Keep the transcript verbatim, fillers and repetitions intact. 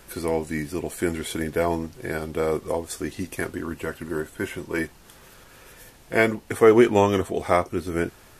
because all of these little fins are sitting down, and uh, obviously heat can't be rejected very efficiently. And if I wait long enough, what will happen is event